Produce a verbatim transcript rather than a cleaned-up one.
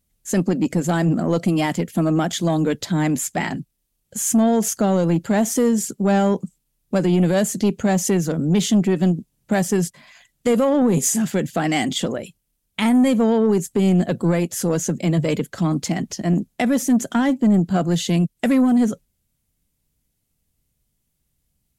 simply because I'm looking at it from a much longer time span. Small scholarly presses, well, whether university presses or mission-driven presses, they've always suffered financially. And they've always been a great source of innovative content. And ever since I've been in publishing, everyone has